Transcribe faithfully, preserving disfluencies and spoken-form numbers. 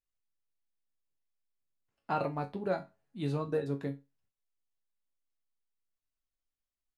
Armatura. ¿Y eso dónde es o qué?